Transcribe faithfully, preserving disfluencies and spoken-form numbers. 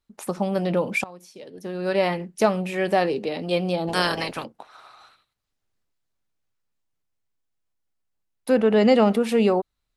普通的那种烧茄子，就有点酱汁在里边，黏黏的那种。对对对，那种就是有